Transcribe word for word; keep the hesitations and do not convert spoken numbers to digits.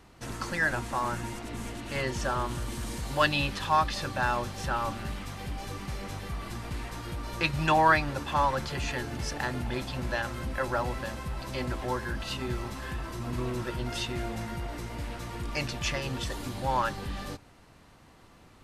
clear enough on is um, when he talks about um, ignoring the politicians and making them irrelevant in order to move into into change that you want.